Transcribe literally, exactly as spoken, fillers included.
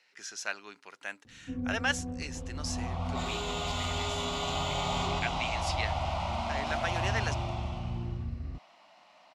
que eso es algo importante. Además, este, no sé, audiencia, la mayoría de las